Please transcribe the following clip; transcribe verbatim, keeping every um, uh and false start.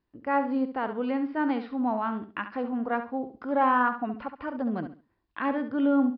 गाज्रि टार्बुलेन्स जानाय समाव आं आखाइ हमग्राखौ गोरा हमथाबथारदोंमोन आरो गोलोम